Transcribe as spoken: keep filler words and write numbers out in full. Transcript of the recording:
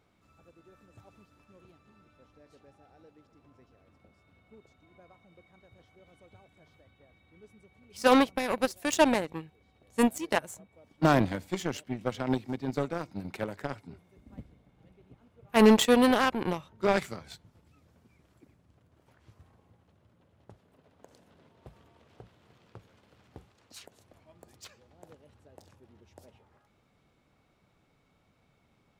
Aber wir dürfen es auch nicht ignorieren. Ich verstärke besser alle wichtigen Sicherheitsposten. Gut, die Überwachung bekannter Verschwörer sollte auch verstärkt werden. Wir müssen so viele... Ich soll mich bei Oberst Fischer melden. Sind Sie das? Nein, Herr Fischer spielt wahrscheinlich mit den Soldaten im Keller Karten. Einen schönen Abend noch. Gleichfalls.